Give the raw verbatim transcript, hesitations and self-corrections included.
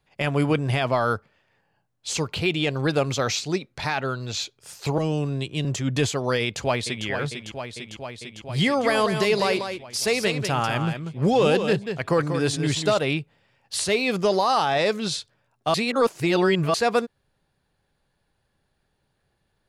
and we wouldn't have our circadian rhythms, our sleep patterns thrown into disarray twice a year. Year-round daylight saving time would, according to this new study, save the lives of seven